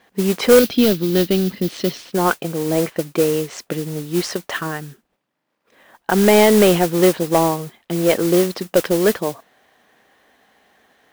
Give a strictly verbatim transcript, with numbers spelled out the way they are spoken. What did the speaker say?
The utility of living consists not in the length of days, but in the use of time. A man may have lived long, and yet lived but a little.